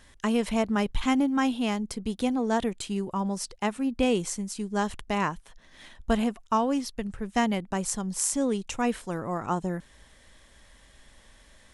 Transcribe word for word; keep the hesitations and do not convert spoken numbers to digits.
I have had my pen in my hand to begin a letter to you almost every day since you left Bath, but have always been prevented by some silly trifler or other.